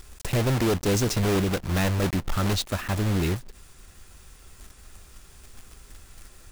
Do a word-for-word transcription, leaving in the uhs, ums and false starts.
heaven be a desert in order that man may be punished for having lived?